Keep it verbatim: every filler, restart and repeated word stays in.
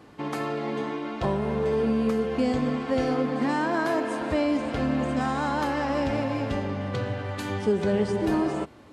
Only you can feel that space inside, so there's no